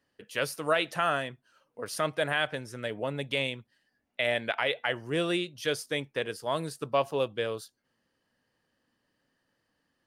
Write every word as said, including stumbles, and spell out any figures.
at just the right time, or something happens and they won the game. And I, I really just think that as long as the Buffalo Bills